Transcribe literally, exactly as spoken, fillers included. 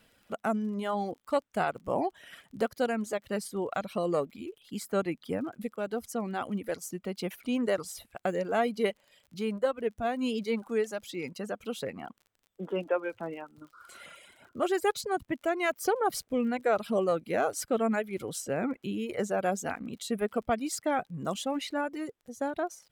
Annią Kotarbą, doktorem z zakresu archeologii, historykiem, wykładowcą na Uniwersytecie Flinders w Adelaidzie. Dzień dobry Pani i dziękuję za przyjęcie zaproszenia. Dzień dobry Pani Anno. Może zacznę od pytania, co ma wspólnego archeologia z koronawirusem i zarazami? Czy wykopaliska noszą ślady zaraz?